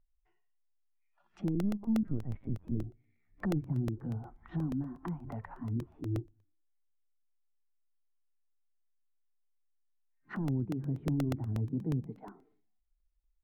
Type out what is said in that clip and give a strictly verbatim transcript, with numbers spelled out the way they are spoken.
解忧公主的事迹更像一个浪漫爱的传奇。汉武帝和匈奴打了一辈子仗，